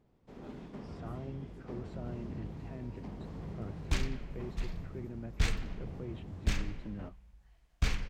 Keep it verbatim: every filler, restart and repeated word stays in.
Sine, cosine, and tangent are three basic trigonometric equations you need to know.